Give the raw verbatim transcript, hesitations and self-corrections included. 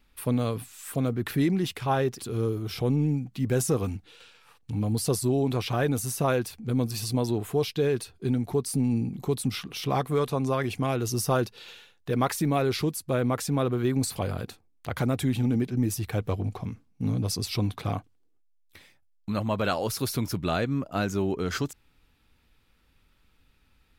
von der, von der Bequemlichkeit äh, schon die besseren. Und man muss das so unterscheiden. Es ist halt, wenn man sich das mal so vorstellt, in einem kurzen, kurzen Schlagwörtern, sage ich mal, das ist halt der maximale Schutz bei maximaler Bewegungsfreiheit. Da kann natürlich nur eine Mittelmäßigkeit bei rumkommen. Ne, das ist schon klar. Um nochmal bei der Ausrüstung zu bleiben, also äh, Schutz